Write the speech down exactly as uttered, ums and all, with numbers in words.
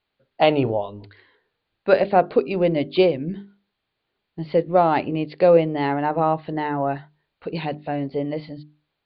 anyone. But if I put you in a gym and said, right, you need to go in there and have half an hour, put your headphones in, listen